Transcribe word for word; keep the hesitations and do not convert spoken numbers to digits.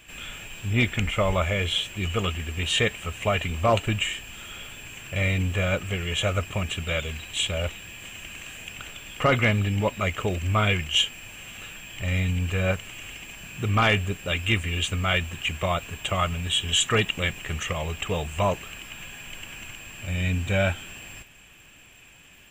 The new controller has the ability to be set for floating voltage and uh, various other points about it. It's uh, programmed in what they call modes, and uh, the mode that they give you is the mode that you buy at the time, and this is a street lamp controller, twelve volt, and uh,